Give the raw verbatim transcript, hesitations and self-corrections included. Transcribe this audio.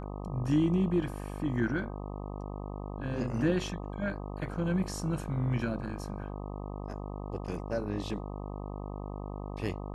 dini bir figürü. Hı hı. D şıkkı ekonomik sınıf mücadelesinde. Totaliter rejim. Şey,